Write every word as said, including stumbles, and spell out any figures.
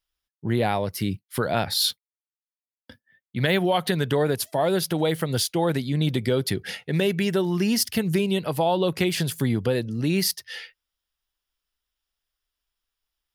reality for us. You may have walked in the door that's farthest away from the store that you need to go to. It may be the least convenient of all locations for you, but at least